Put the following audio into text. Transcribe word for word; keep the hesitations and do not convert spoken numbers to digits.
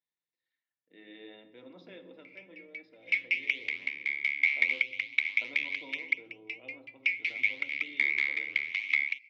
Eh, pero no sé, o sea, tengo yo esa, esa idea, ¿no? Tal vez, tal vez no todo, pero algunas cosas que se antojan sí, saber